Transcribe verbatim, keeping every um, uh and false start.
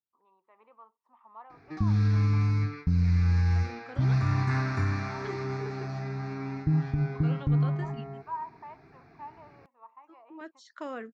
يعني بتعملي بطاطس محمرة وكده والّا مكرونة؟ مكرونة بطاطس؟ لا. دي بقى fats وcalories وحاجة too إيه. much carb.